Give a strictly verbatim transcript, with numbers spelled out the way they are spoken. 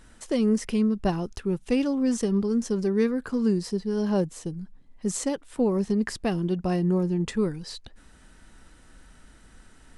Things came about through a fatal resemblance of the River Calusa to the Hudson, as set forth and expounded by a northern tourist.